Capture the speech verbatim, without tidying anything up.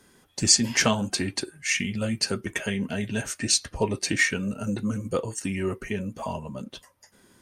Disenchanted, she later became a leftist politician and member of the European Parliament.